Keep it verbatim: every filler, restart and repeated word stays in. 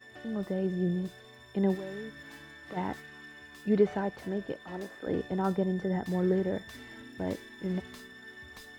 single day is unique in a way that you decide to make it, honestly. And I'll get into that more later. But